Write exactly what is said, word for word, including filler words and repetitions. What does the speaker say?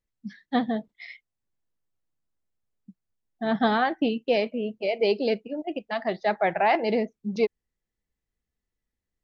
हाँ ठीक है ठीक है, देख लेती हूँ मैं कितना खर्चा पड़ रहा है मेरे जिम।